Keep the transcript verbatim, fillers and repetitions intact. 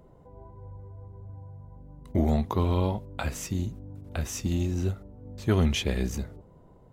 ou encore assis, assise sur une chaise.